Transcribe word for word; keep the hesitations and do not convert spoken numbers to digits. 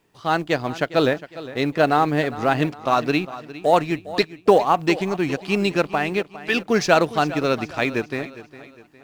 खान के हमशक्ल है, इनका नाम है इब्राहिम कादरी, और ये डिक्टो आप देखेंगे तो यकीन नहीं कर पाएंगे, बिल्कुल शाहरुख खान की तरह दिखाई देते हैं।